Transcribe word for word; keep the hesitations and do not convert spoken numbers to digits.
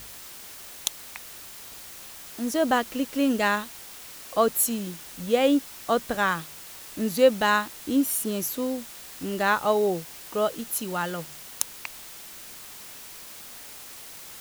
Nzwe ba kliklinga oti ye otra nzwe ba insiensu nga owo kro iti walo.